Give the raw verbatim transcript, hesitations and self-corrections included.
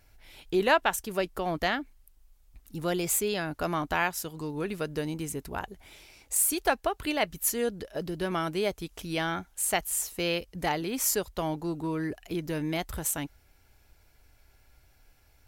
Et là, parce qu'il va être content, il va laisser un commentaire sur Google, il va te donner des étoiles. Si tu n'as pas pris l'habitude de demander à tes clients satisfaits d'aller sur ton Google et de mettre cinq